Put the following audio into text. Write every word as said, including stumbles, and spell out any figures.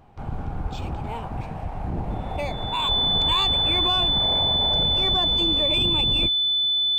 Check it out. There. Ah, ah, the earbud. The earbud things are hitting my ear.